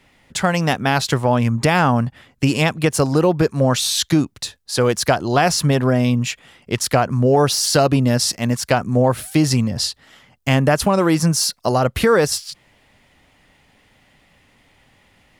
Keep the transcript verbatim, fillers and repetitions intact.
Turning that master volume down, the amp gets a little bit more scooped. So it's got less mid-range, it's got more subbiness, and it's got more fizziness. And that's one of the reasons a lot of purists